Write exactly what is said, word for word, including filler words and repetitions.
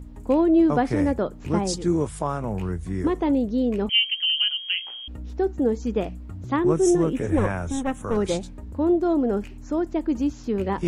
購入場所など伝える。マタニ議員の一つの市でさんぶんのいちの中学校でコンドームの装着実習が